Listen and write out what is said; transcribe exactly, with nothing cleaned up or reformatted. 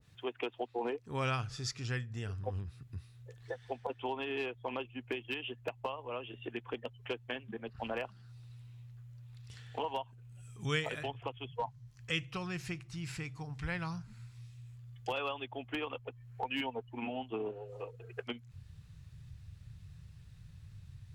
où est-ce qu'elles seront tournées. Voilà, c'est ce que j'allais te dire. Elles ne seront pas tournées sur le match du P S G, j'espère pas. Voilà, j'ai essayé de les prévenir toute la semaine, de les mettre en alerte. On va voir. Oui. La réponse sera ce soir. Et ton effectif est complet là ? Ouais, ouais, on est complet, on n'a pas suspendu, on a tout le monde. Euh, même